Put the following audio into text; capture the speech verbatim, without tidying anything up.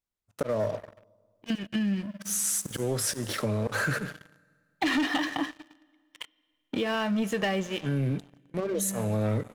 たら、うんうん。浄水器かな。いやー、水大事。うん。マミさんは